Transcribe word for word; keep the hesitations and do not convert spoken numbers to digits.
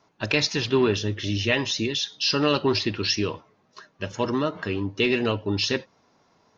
Aquestes dues exigències són a la Constitució, de forma que integren el concepte